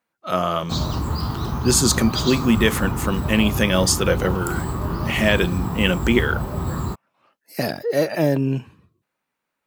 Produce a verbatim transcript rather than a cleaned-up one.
Um, this is completely different from anything else that I've ever had in, in a beer. Yeah, and